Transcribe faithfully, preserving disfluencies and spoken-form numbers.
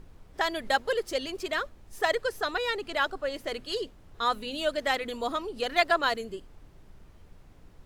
తను డబ్బులు చెల్లించినా సరుకు సమయానికి రాకపోయేసరికి ఆ వినియోగదారుడి మొహం ఎర్రగా మారింది.